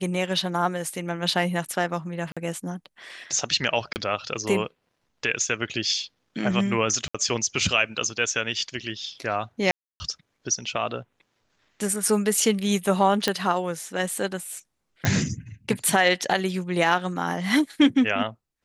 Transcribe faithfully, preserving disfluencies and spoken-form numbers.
generischer Name ist, den man wahrscheinlich nach zwei Wochen wieder vergessen hat. Das habe ich mir auch gedacht. Also Den, der ist ja wirklich einfach mhm. nur situationsbeschreibend. Also der ist ja nicht wirklich, ja, Ja, bisschen schade. das ist so ein bisschen wie The Haunted House, weißt du, das gibt's halt alle Jubeljahre mal. Ja,